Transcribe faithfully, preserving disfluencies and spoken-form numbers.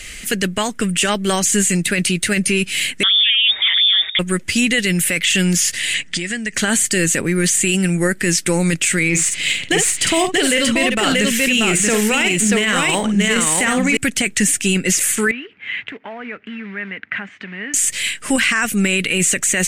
For the bulk of job losses in twenty twenty, of repeated infections, given the clusters that we were seeing in workers' dormitories. Let's talk Let's a little talk bit about little the fees. So, right so now, right now, this Salary Protector Scheme is free to all your eRemit customers who have made a success